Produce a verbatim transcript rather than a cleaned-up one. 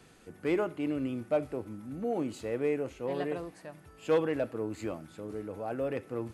Pero tiene un impacto muy severo sobre la producción, sobre, la producción, sobre los valores productivos.